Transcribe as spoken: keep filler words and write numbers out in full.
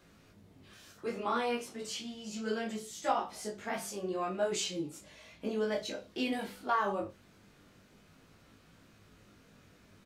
With my expertise, you will learn to stop suppressing your emotions, and you will let your inner flower